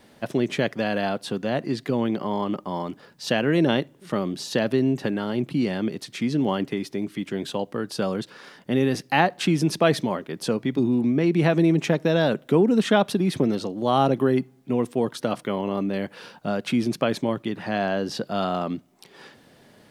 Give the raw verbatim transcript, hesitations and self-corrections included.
Definitely check that out. So that is going on on Saturday night from seven to nine p.m. It's a cheese and wine tasting featuring Saltbird Cellars, and it is at Cheese and Spice Market. So people who maybe haven't even checked that out, go to the shops at Eastwind. There's a lot of great North Fork stuff going on there. Uh, Cheese and Spice Market has... Um,